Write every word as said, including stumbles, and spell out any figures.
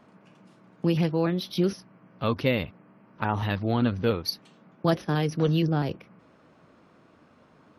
We have orange juice. Okay. I'll have one of those. What size would you like?